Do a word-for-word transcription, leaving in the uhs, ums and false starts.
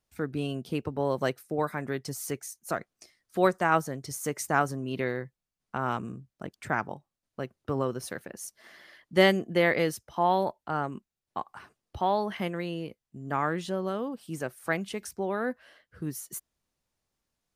for being capable of like four hundred to six, sorry, four thousand to six thousand meter um, like travel, like below the surface. Then there is Paul um, Paul Henry Nargeolet. He's a French explorer who's